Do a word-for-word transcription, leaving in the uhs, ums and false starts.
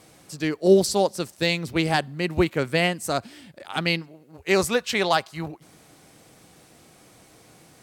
to do all sorts of things. We had midweek events. Uh, I mean, it was literally like you...